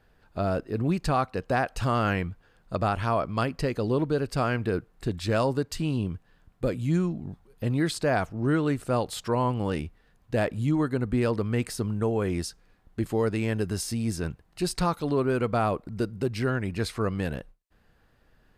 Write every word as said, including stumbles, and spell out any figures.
Uh, and we talked at that time about how it might take a little bit of time to, to gel the team, but you and your staff really felt strongly that you were going to be able to make some noise before the end of the season. Just talk a little bit about the, the journey just for a minute.